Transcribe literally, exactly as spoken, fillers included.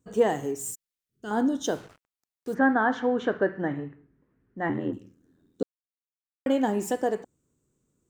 कधी आहेस? तानुचक, तुझा नाश होऊ शकत नाही. नाही तू नाहीसा करता